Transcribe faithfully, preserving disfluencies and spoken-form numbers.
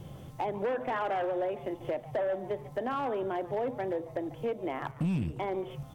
and work out our relationship. So in this finale, my boyfriend has been kidnapped, mm. and